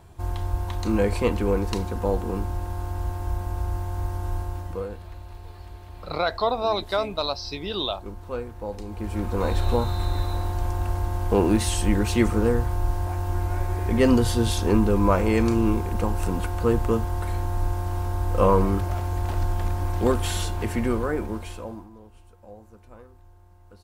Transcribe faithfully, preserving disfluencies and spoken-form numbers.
No, I can't do anything to Baldwin. But... Recorda el cant de la Sibilla. Good play. Baldwin gives you the nice block. Well, at least your receiver there. Again, this is in the Miami Dolphins playbook. Um, works, if you do it right, works almost all the time.